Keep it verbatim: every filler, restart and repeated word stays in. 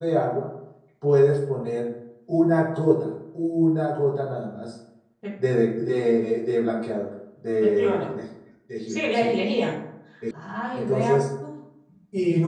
de agua, puedes poner una gota, una gota nada más de, de, de, de blanqueador, de, de, de, de, de sí, de lejía. Ay, entonces, y